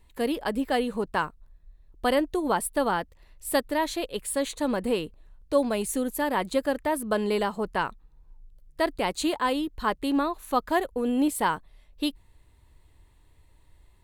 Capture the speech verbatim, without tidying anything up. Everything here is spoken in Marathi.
करी अधिकारी होता, परंतु वास्तवात सतराशे एकसष्ट मध्ये तो म्हैसूरचा राज्यकर्ताच बनलेला होता, तर त्याची आई फातिमा फखर ऊन निसा ही